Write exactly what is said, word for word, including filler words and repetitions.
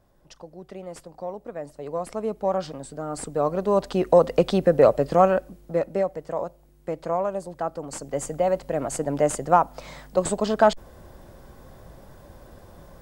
U trinaestom kolu prvenstva Jugoslavije poraženi su danas u Beogradu od ekipe Beopetrola rezultatom osamdeset devet prema sedamdeset dva, dok su košarkaši